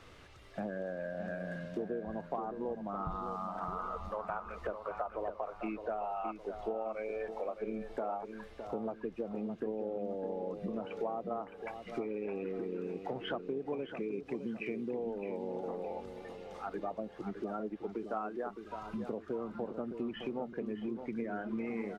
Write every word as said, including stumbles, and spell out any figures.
Eh, dovevano farlo ma non hanno interpretato la partita con cuore, con la grinta, con l'atteggiamento di una squadra che consapevole che, che vincendo arrivava in semifinale di Coppa Italia, un trofeo importantissimo che negli ultimi anni